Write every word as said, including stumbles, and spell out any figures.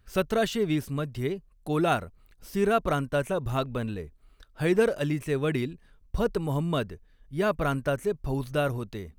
सतराशे वीस मध्ये कोलार, सिरा प्रांताचा भाग बनले, हैदर अलीचे वडील फत महंमद या प्रांताचे फौजदार होते.